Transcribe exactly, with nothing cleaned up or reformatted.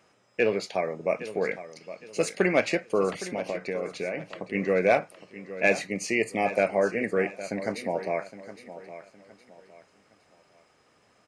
it'll just toggle the buttons for you. So that's pretty much it for Smalltalk Tailor today. Hope you enjoyed that. As you can see, it's not that hard to integrate Cinecom Smalltalk.